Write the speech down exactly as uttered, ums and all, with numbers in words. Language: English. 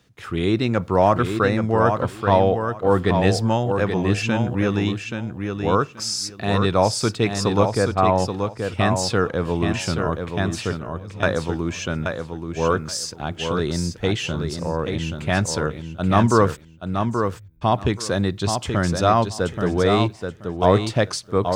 creating a broader creating framework, a broader of, framework how of organismal, how organismal evolution really, evolution really works, works, and it also takes a look at how look at cancer how evolution cancer or evolution cancer or cancer evolution, evolution works actually works in patients in or in cancer. Or in a number cancer. of a number of topics, and it just turns out that the way our textbooks